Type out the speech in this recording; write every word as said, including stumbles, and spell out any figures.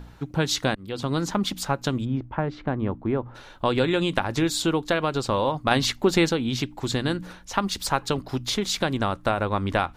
육십팔 시간, 여성은 삼십사 점 이팔 시간이었고요. 어, 연령이 낮을수록 짧아져서 만 십구 세에서 이십구 세는 삼십사 점 구칠 시간이 나왔다라고 합니다.